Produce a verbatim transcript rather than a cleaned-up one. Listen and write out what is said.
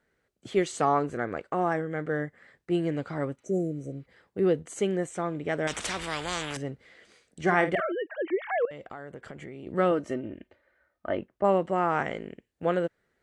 hear songs and I'm like, oh, I remember being in the car with James and we would sing this song together at the top of our lungs and drive down the country, or the country roads and like blah blah blah. And one of the